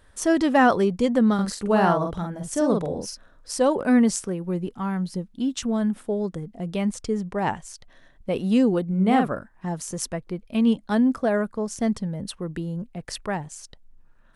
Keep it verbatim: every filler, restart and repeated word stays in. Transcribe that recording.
So devoutly did the monks dwell upon the syllables, so earnestly were the arms of each one folded against his breast, that you would never have suspected any unclerical sentiments were being expressed.